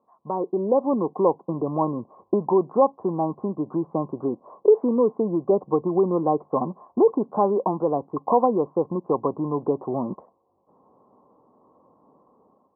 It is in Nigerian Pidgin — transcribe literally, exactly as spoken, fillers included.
by eleven o'clock in the morning, e go drop to nineteen degrees centigrade. If you know say you get body wey no like sun, make you carry umbrella to cover yourself make your body no get wound.